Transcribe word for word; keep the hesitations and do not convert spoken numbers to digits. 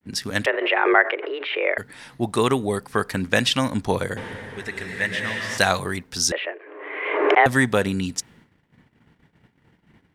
who enter the job market each year will go to work for a conventional employer with a conventional salaried position. Everybody needs